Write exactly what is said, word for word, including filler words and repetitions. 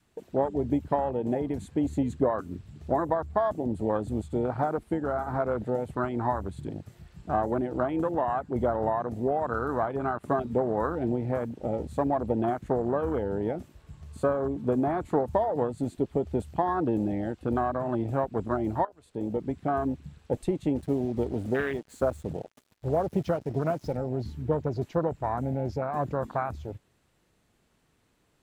what would be called a native species garden. One of our problems was, was to how to figure out how to address rain harvesting. Uh, when it rained a lot, we got a lot of water right in our front door, and we had uh, somewhat of a natural low area. So the natural thought was is to put this pond in there to not only help with rain harvesting, but become a teaching tool that was very accessible. The water feature at the Gwinnett Center was built as a turtle pond and as an outdoor classroom.